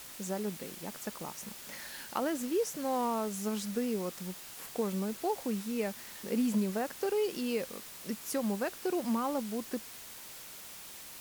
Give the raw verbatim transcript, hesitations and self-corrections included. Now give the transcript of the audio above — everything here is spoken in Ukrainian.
за людей. Як це класно. Але, звісно, завжди от в кожну епоху є різні вектори, і цьому вектору мала бути